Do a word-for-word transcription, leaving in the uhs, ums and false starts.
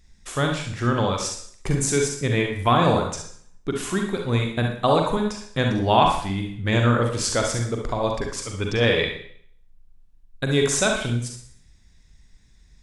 French journalists consist in a violent, but frequently an eloquent and lofty manner of discussing the politics of the day. And the exceptions